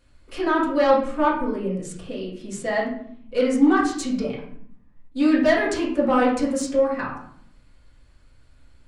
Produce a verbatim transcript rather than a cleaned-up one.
"Cannot wail properly in this cave," he said. "It is much too damp. You had better take the body to the storehouse."